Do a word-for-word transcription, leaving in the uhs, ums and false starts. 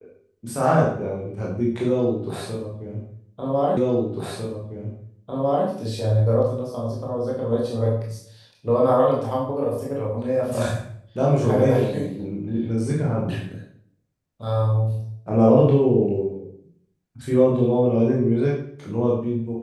ساعات يعني بتهديك كده وتفصلك يعني. انا ما عرفت كده وتفصلك يعني. انا ما عرفتش يعني، جربت ان اسمع مزيكا وانا بذاكر، ما بقتش مركز. لو انا هروح الامتحان بكره افتكر الاغنيه ف لا مش حاجه أغنية، تانية. مزيكا هادية. اه. أنا برضو في برضو نوع من أنواع الميوزك اللي هو البيت بوكس.